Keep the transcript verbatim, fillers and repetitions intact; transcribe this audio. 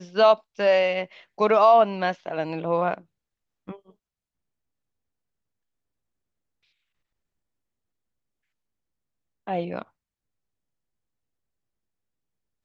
بالظبط. آه، قرآن مثلا اللي هو. مم. ايوه.